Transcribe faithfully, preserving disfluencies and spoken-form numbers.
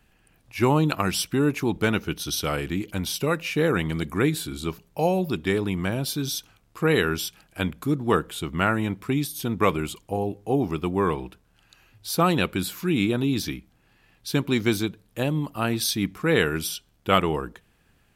Join our Spiritual Benefit Society and start sharing in the graces of all the daily masses, prayers, and good works of Marian priests and brothers all over the world. Sign up is free and easy. Simply visit M I C prayers dot org.